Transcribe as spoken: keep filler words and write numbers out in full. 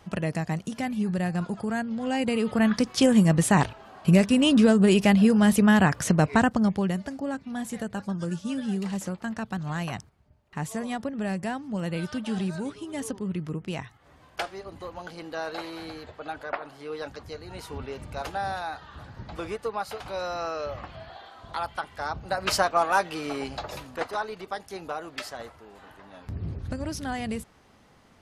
Memperdagangkan ikan hiu beragam ukuran mulai dari ukuran kecil hingga besar. Hingga kini jual beli ikan hiu masih marak sebab para pengepul dan tengkulak masih tetap membeli hiu-hiu hasil tangkapan nelayan. Hasilnya pun beragam mulai dari tujuh ribu hingga sepuluh ribu rupiah. Tapi untuk menghindari penangkapan hiu yang kecil ini sulit karena begitu masuk ke alat tangkap tidak bisa keluar lagi kecuali dipancing baru bisa itu. Pengurus nelayan desa